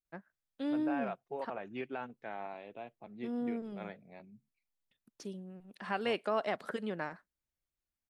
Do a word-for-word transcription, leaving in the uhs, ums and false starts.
นะอืมันได้แบบพวมกอะไรยืดร่างกายได้ความยือืดหยุ่นอะไรอย่างมนั้นจริงฮาร์ทเรทก็แอบขึ้นอยู่นะ